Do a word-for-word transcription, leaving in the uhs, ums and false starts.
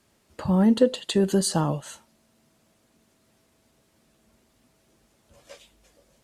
Pointed to the south.